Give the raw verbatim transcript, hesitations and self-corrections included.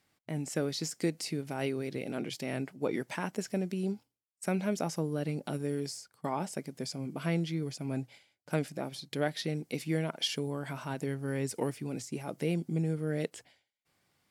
And so it's just good to evaluate it and understand what your path is going to be. Sometimes also letting others cross, like if there's someone behind you or someone coming from the opposite direction, if you're not sure how high the river is or if you want to see how they maneuver it,